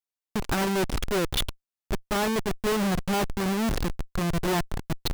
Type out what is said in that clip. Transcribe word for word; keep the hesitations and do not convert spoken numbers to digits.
eyelids twitched. The fire within had passed an instant from the blackness.